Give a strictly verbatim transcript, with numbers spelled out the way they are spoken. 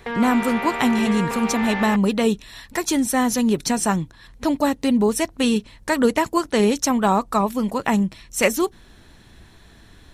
Nam Vương quốc Anh hai nghìn không trăm hai mươi ba mới đây, các chuyên gia doanh nghiệp cho rằng thông qua tuyên bố Z P, các đối tác quốc tế trong đó có Vương quốc Anh sẽ giúp